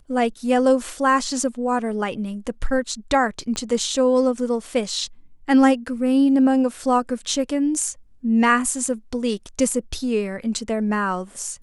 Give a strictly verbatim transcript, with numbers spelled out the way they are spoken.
Like yellow flashes of water lightning, the perch dart into the shoal of little fish, and like grain among a flock of chickens, masses of bleak disappear into their mouths.